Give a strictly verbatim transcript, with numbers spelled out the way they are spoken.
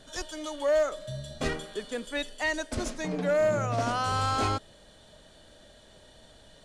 It's in the world. It can fit any twisting girl. Ah.